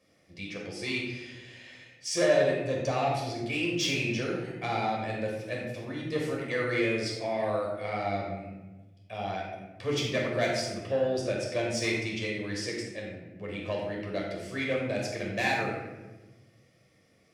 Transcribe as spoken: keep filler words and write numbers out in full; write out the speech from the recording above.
D C C C said that Dobbs was a game changer, um, and the and three different areas are um, uh, pushing Democrats to the polls. That's gun safety, January sixth, and what he called reproductive freedom. That's going to matter